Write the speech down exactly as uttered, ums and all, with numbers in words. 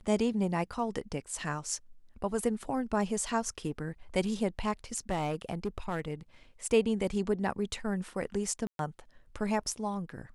That evening I called at Dick's house, but was informed by his housekeeper that he had packed his bag and departed, stating that he would not return for at least a month, perhaps longer.